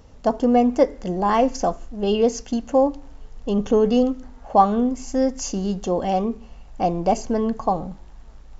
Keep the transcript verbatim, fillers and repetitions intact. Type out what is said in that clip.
documented the lives of various people, including Huang Shiqi Joan and Desmond Kon.